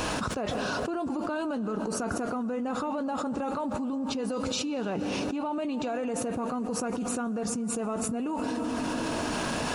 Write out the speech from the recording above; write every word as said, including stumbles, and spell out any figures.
Ախտեր, որոնք վկայում են, որ կուսակցական վերնախավը նախընտրական փուլում չեզոք չի եղել եւ ամեն ինչ արել է սեփական կուսակից Սանդերսին սեվացնելու